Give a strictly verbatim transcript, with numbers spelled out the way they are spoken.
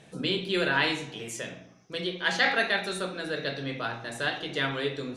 Make your आयज glisten. म्हणजे अशा प्रकारचं स्वप्न जर का तुम्ही पाहत नसाल की ज्यामुळे तुमचं